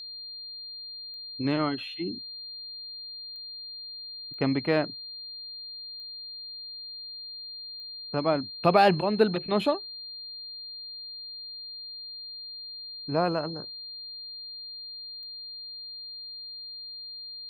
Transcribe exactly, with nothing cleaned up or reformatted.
مية وعشرين. كان بكام؟ تبع تبع البندل ب اتناشر. لا لا لا.